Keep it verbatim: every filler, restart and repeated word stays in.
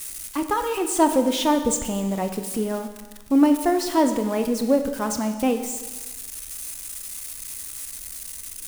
I thought I had suffered the sharpest pain that I could feel when my first husband laid his whip across my face.